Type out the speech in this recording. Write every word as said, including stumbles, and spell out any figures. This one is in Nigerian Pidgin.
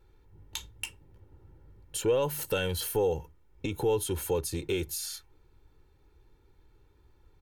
twelve times four equal to forty-eight.